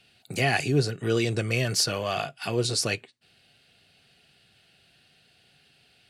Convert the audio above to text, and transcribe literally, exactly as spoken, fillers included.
yeah, he wasn't really in demand. So uh, I was just like,